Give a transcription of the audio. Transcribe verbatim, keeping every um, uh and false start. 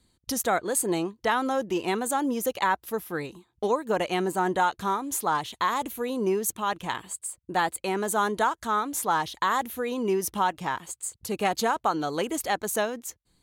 To start listening, download the Amazon Music app for free or go to amazon.com slash ad-free news podcasts. That's amazon.com slash ad-free news podcasts to catch up on the latest episodes